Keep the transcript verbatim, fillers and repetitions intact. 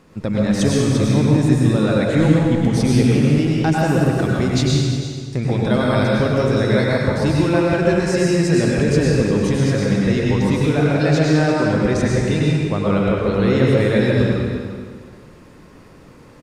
Contaminación en los cenotes de toda la región y posiblemente hasta los de Campeche. Se encontraban a las puertas de la granja porcícola pertenecientes a la empresa de producciones alimentaria y porcícola relacionada con la empresa Quequén cuando la Procuraduría Federal de